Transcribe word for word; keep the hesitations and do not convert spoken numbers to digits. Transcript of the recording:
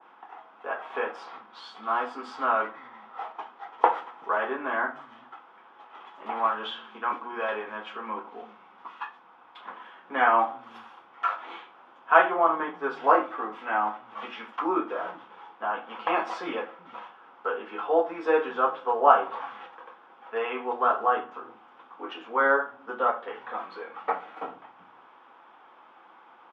that fits nice and snug right in there. And you want to just, you don't glue that in, that's removable. Now, how you want to make this light proof now is you've glued that. Now, you can't see it, but if you hold these edges up to the light, they will let light through, which is where the duct tape comes in.